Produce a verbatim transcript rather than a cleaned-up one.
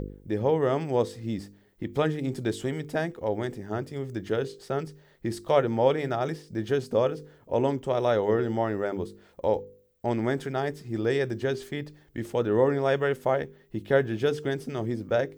The whole realm was his. He plunged into the swimming tank or went hunting with the judge's sons. He escorted Molly and Alice, the judge's daughters, along twilight or early morning rambles. Or on winter nights, he lay at the judge's feet before the roaring library fire. He carried the judge's grandson on his back